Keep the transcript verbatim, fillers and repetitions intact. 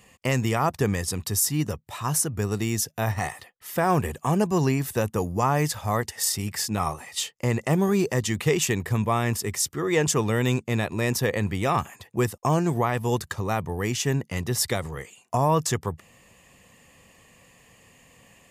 and the optimism to see the possibilities ahead. Founded on a belief that the wise heart seeks knowledge, and Emory Education combines experiential learning in Atlanta and beyond with unrivaled collaboration and discovery, all to prepare